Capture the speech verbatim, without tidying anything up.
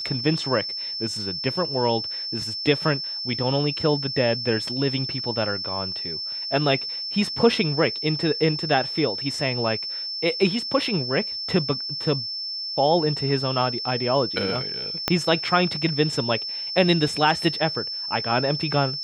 convince Rick this is a different world. This is different. We don't only kill the dead. There's living people that are gone too. And like he's pushing Rick into into that field. He's saying like it, he's pushing Rick to to fall into his own ide- ideology. You know? uh, yeah. He's like trying to convince him like, and in this last ditch effort, I got an empty gun.